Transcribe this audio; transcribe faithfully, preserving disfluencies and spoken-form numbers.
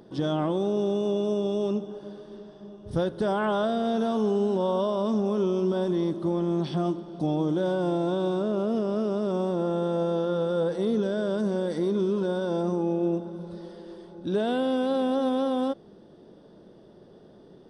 يرجعون فتعالى الله الملك الحق لا إله إلا هو لا